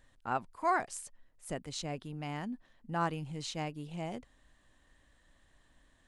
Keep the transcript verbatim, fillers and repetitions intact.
"Of course," said the Shaggy Man, nodding his shaggy head.